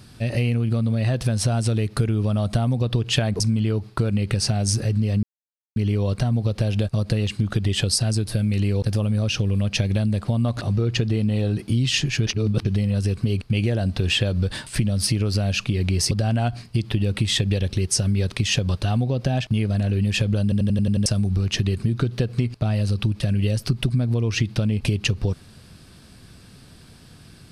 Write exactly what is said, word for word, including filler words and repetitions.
Én úgy gondolom, hogy hetven százalék körül van a támogatottság, millió környéke százegy néhány millió a támogatás, de a teljes működés az százötven millió, tehát valami hasonló nagyságrendek vannak. A bölcsödénél is, sőt a bölcsödénél azért még, még jelentősebb finanszírozás kiegészítésánál. Itt ugye a kisebb gyereklétszám miatt kisebb a támogatás. Nyilván előnyösebb lenne számú bölcsödét működtetni. Pályázat útján ugye ezt tudtuk megvalósítani. Két csoport